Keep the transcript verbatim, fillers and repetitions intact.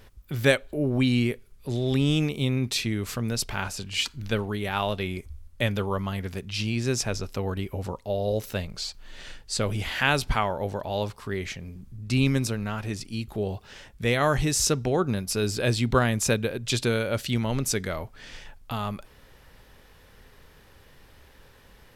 that we lean into from this passage the reality and the reminder that Jesus has authority over all things. So he has power over all of creation. Demons are not his equal. They are his subordinates, as as you, Brian, said just a, a few moments ago. Um,